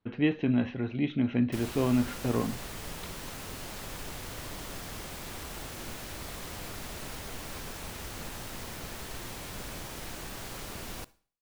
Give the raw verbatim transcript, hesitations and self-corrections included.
ответственность различных заинтересованных сторон.